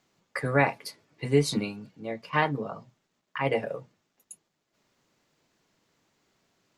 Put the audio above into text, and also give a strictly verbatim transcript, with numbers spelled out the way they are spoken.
Correct positioning near Caldwell, Idaho.